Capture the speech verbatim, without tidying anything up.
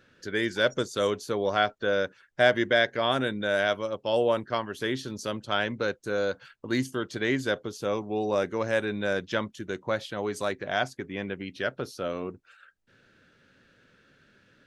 today's episode, so we'll have to have you back on and uh, have a follow-on conversation sometime. But uh, at least for today's episode, we'll uh, go ahead and uh, jump to the question I always like to ask at the end of each episode.